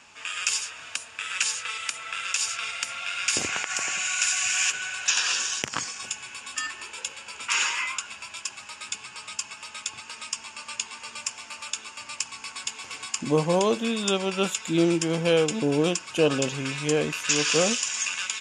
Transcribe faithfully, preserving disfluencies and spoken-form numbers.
बहुत ही ज़बरदस्त गेम जो है वो चल रही है इस वक्त।